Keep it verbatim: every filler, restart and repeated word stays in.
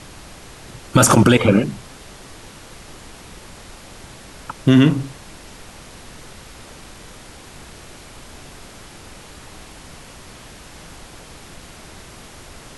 Más complejo, ¿no? Ujú.